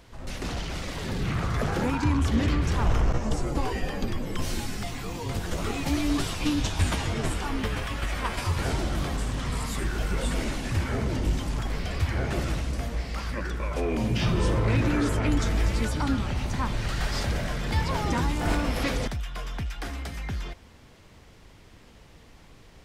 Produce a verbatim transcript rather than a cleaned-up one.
Radiant's middle tower has fallen. Radiant's ancient is under attack. Radiant's ancient is under attack. Dire victory.